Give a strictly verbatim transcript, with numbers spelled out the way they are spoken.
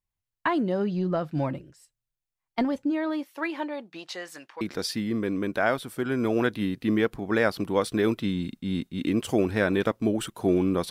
I know you love mornings. And with nearly three hundred beaches and ports... at sige, men, men der er jo selvfølgelig nogle af de, de mere populære, som du også nævnte i, i, i introen her, netop Mosekonen, og så